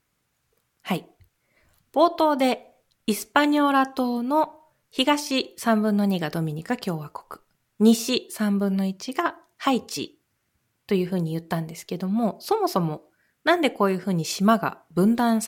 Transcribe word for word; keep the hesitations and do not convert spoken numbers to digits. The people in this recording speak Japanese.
はい。冒頭でイスパニョーラ島の東さんぶんのにがドミニカ共和国、西さんぶんのいちがハイチというふうに言ったんですけども、そもそもなんでこういうふうに島が分断